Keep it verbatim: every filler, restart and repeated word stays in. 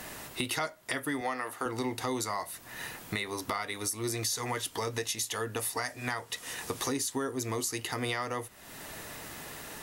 He cut every one of her little toes off. Mabel's body was losing so much blood that she started to flatten out, the place where it was mostly coming out of